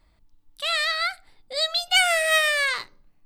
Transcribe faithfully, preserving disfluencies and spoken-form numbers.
キャー、海だー。